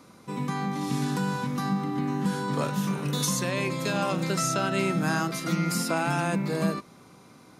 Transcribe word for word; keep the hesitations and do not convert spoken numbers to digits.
But for the sake of the sunny mountainside that